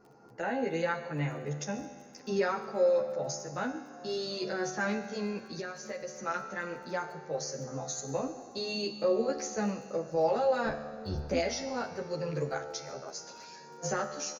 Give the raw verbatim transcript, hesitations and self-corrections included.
Taj jer je jako neobičan i jako poseban i samim tim ja sebe smatram jako posebnom osobom i uvek sam volela i težila da budem drugačija od ostalih. Zato što